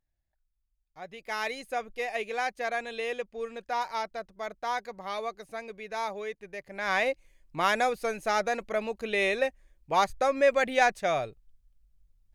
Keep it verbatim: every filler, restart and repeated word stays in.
अधिकारीसभकेँ अगिला चरण लेल पूर्णता आ तत्परताक भावक सङ्ग विदा होइत देखनाय मानव संसाधन प्रमुख लेल वास्तवमे बढ़िया छल।